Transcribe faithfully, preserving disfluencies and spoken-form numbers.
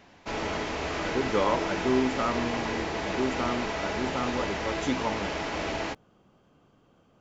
Good job. I do some, I do some, I do some what they call qigong.